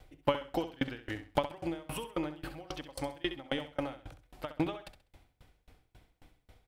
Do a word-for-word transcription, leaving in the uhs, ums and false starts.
код редекторинг. Подробные обзоры на них можете посмотреть на моем канале. Так, ну давайте